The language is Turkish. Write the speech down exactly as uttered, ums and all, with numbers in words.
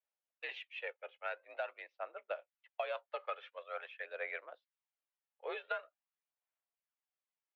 hiçbir şey karışmaz. Yani dindar bir insandır da hayatta karışmaz, öyle şeylere girmez. O yüzden